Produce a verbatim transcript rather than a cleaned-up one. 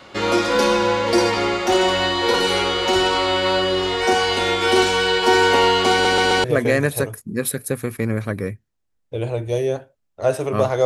الرحلة هي الجاية فين نفسك بصراحة. نفسك تسافر فين الرحلة الجاية؟ الرحلة الجاية عايز اسافر بقى اه. حاجة